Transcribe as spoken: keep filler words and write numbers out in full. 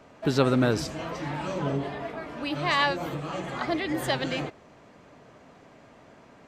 of them is? We have one hundred seventy